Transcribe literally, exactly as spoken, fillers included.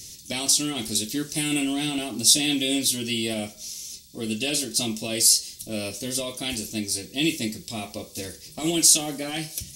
bouncing around. Because if you're pounding around out in the sand dunes or the uh, or the desert someplace, uh, there's all kinds of things that anything could pop up there. I once saw a guy